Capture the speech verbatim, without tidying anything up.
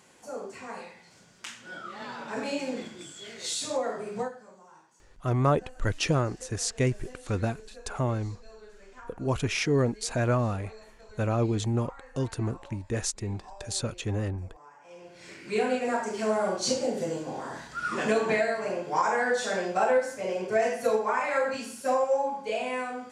So tired. I mean, sure, we work a lot. I might perchance escape it for that time, but what assurance had I that I was not ultimately destined to such an end? We don't even have to kill our own chickens anymore. No barreling water, churning butter, spinning thread, so why are we so damn